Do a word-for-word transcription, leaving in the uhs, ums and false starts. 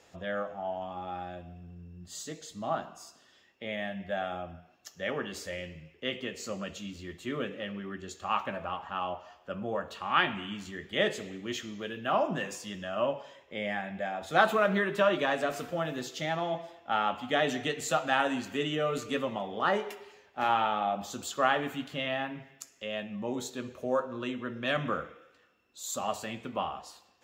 They're on six months. And um, they were just saying it gets so much easier too. And, and we were just talking about how the more time, the easier it gets. And we wish we would have known this, you know. And uh, so that's what I'm here to tell you guys. That's the point of this channel. Uh, if you guys are getting something out of these videos, give them a like, um, subscribe if you can. And most importantly, remember, sauce ain't the boss.